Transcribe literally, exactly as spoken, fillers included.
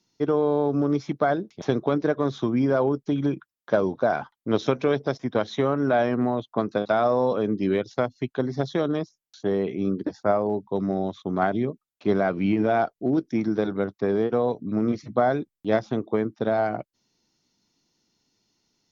municipal se encuentra con su vida útil caducada. Nosotros esta situación la hemos constatado en diversas fiscalizaciones, he ingresado como sumario que la vida útil del vertedero municipal ya se encuentra